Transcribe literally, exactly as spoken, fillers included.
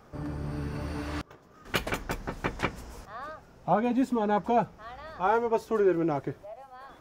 आ गया जी सामान आपका। आया मैं बस थोड़ी देर में ना आके।